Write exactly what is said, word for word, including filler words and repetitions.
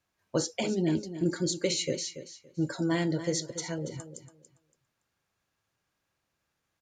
was eminent and conspicuous in command of his battalion.